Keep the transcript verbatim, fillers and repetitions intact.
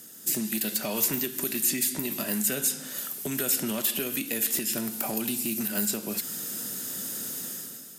sind wieder tausende Polizisten im Einsatz, um das Nordderby F C Sankt Pauli gegen Hansa Rostock.